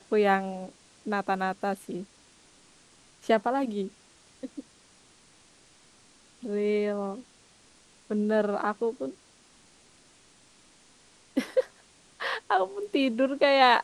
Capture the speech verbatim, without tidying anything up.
Aku yang nata-nata sih. Siapa lagi? Real. Bener, aku pun aku pun tidur kayak